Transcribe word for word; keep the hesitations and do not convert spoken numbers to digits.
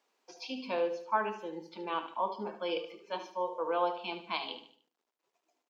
Tito's partisans to mount ultimately a successful guerrilla campaign.